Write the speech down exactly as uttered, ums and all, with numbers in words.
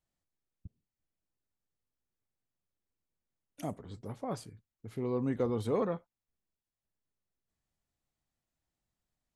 Ah, pero eso está fácil. Prefiero dormir catorce horas.